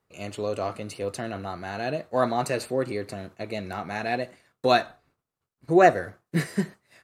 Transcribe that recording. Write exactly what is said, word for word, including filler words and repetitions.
Angelo Dawkins heel turn, I'm not mad at it. Or a Montez Ford heel turn, again, not mad at it. But whoever,